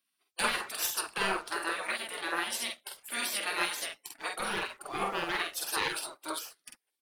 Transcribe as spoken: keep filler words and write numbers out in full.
Toetus saab taotleda juriidiline isik, füüsiline isik või kohaliku omavalitsuse asutus.